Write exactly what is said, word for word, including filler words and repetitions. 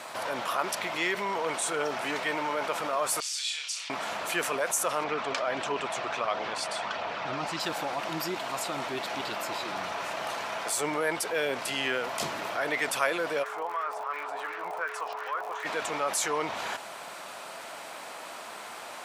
einen Brand gegeben und äh, wir gehen im Moment davon aus, dass es sich jetzt um vier Verletzte handelt und ein Toter zu beklagen ist. Wenn man sich hier vor Ort umsieht, was für ein Bild bietet sich Ihnen? Also im Moment äh, die einige Teile der Firma haben sich im Umfeld zerstreut durch die Detonation.